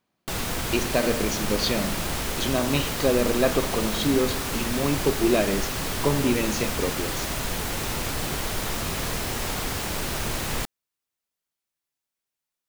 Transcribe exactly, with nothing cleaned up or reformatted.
Esta representación es una mezcla de relatos conocidos y muy populares con vivencias propias.